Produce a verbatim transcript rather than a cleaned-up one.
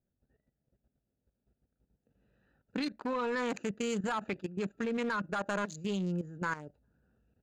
Прикольно, если ты из Африки, где в племенах дата рождения не знают.